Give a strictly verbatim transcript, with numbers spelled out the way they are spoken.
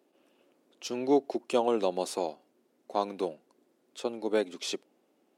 중국 국경을 넘어서 광동 천구백육십